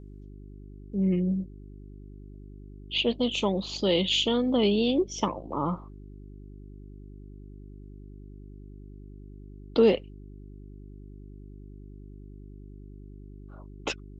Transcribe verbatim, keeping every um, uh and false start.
嗯，是那种随身的音响吗？对。